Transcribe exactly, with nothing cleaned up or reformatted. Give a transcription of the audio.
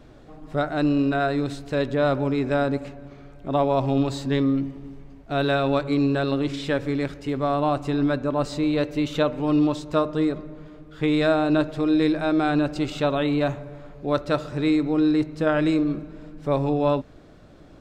فأنى يستجاب لذلك؟ رواه مسلم. ألا وإن الغش في الاختبارات المدرسية شر مستطير، خيانة للأمانة الشرعية وتخريب للتعليم، فهو